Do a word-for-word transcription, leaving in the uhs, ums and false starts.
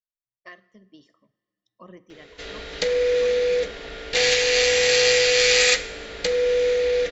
Carter dijo: o retirar tropas o retirar